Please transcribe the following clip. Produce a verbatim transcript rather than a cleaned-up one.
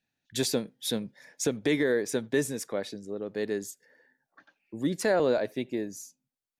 just some some some bigger some business questions a little bit is retail. I think is